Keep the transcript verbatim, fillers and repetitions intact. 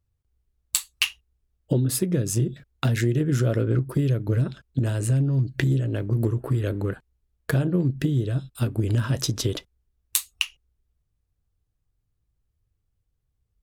Omutsigazi ajwaire ebijwaro birikwiragura naazaana omupiira nagwo gurikwiragura kandi omupiira agwine aha kigyere.